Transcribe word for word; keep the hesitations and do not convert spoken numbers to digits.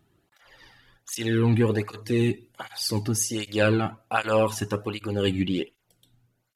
Si les longueurs des côtés sont aussi égales, alors c'est un polygone régulier.